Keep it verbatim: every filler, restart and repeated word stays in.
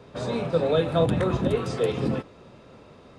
Proceed to the Lake Health First Aid Station.